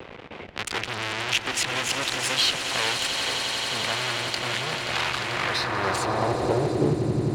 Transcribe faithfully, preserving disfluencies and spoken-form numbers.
spezialisierte sich auf Umgang mit erneuerbaren Ressourcen.